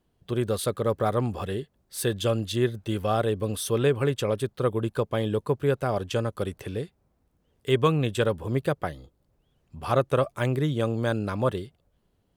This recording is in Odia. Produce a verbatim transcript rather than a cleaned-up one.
ସତୁରି ଦଶକର ପ୍ରାରମ୍ଭରେ ସେ ଜଞ୍ଜିର୍, ଦିୱାର ଏବଂ ଶୋଲେ ଭଳି ଚଳଚ୍ଚିତ୍ରଗୁଡ଼ିକ ପାଇଁ ଲୋକପ୍ରିୟତା ଅର୍ଜନ କରିଥିଲେ ଏବଂ ନିଜର ଭୂମିକା ପାଇଁ ଭାରତର ଆଙ୍ଗ୍ରି ୟଙ୍ଗ୍ ମ୍ୟାନ୍ ନାମରେ